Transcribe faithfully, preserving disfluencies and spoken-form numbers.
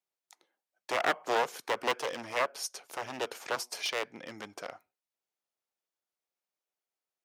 Der Abwurf der Blätter im Herbst verhindert Frostschäden im Winter.